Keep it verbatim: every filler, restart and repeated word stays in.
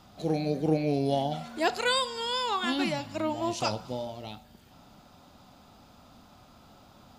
Krungu-krungu wae. Ya krungu, aku ya krungu kok. Sapa ora?